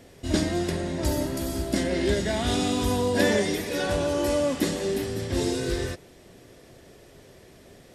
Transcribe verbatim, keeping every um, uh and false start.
There you go. There you go.